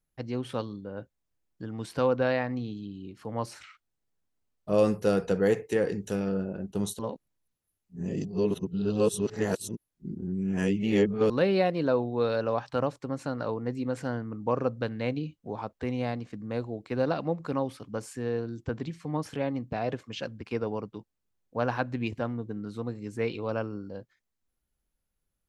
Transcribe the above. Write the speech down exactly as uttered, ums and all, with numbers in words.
واحد يوصل للمستوى ده يعني في مصر. اه انت تابعت انت انت مستوى هيجي هيبقى. والله يعني لو لو احترفت مثلا او نادي مثلا من بره اتبناني وحطني يعني في دماغه وكده، لا ممكن اوصل. بس التدريب في مصر يعني انت عارف مش قد كده برضه، ولا حد بيهتم بالنظام الغذائي ولا ال...